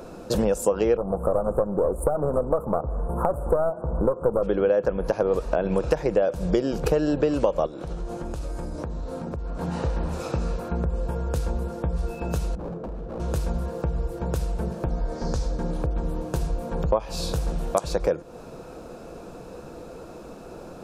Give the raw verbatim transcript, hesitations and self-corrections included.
حجمه الصغير مقارنة بأجسامهم الضخمة، حتى لقب بالولايات المتحدة بالكلب البطل. وحش وحش كلب.